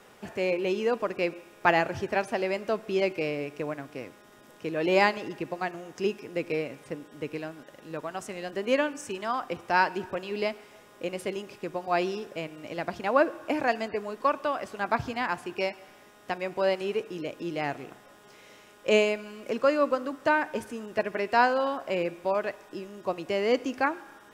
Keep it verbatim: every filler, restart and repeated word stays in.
este, leído porque para registrarse al evento pide que, que, bueno, que, que lo lean y que pongan un clic de que, de que lo, lo conocen y lo entendieron. Si no, está disponible en ese link que pongo ahí en, en la página web. Es realmente muy corto, es una página, así que también pueden ir y, le, y leerlo. Eh, el código de conducta es interpretado eh, por un comité de ética.